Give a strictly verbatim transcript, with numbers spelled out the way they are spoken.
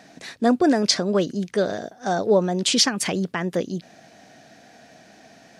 能不能成为一个呃，我们去上才艺班的一